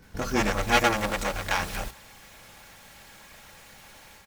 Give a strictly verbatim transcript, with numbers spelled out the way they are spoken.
ก็คือเดี๋ยวคนไข้กำลังจะเป็นตัวอาการครับ